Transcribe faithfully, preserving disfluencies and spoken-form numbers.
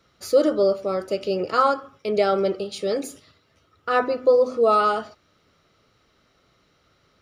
suitable for taking out endowment insurance are people who are